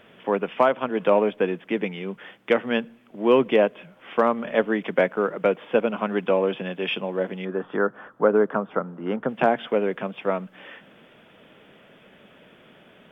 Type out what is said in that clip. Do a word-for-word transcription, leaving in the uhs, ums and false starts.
for the five hundred dollars that it's giving you, government will get from every Quebecer about seven hundred dollars in additional revenue this year, whether it comes from the income tax, whether it comes from